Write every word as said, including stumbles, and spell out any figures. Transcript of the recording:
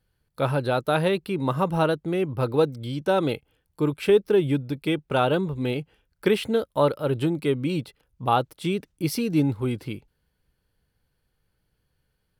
कहा जाता है कि महाभारत में भगवद गीता में कुरुक्षेत्र युद्ध के प्रारंभ में कृष्ण और अर्जुन के बीच बातचीत इसी दिन हुई थी।